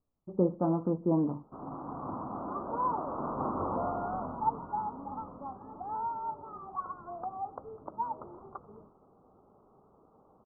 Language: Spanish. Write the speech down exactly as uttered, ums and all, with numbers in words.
te están ofreciendo.